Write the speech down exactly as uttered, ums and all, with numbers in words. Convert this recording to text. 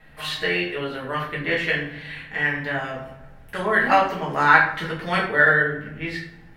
state. It was a rough condition, and uh, the Lord helped him a lot to the point where he's